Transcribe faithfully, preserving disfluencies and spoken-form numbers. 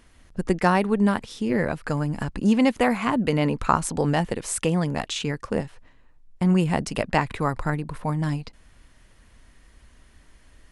But the guide would not hear of going up, even if there had been any possible method of scaling that sheer cliff, and we had to get back to our party before night.